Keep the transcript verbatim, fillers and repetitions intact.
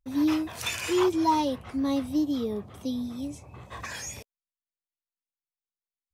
You please like my video, please.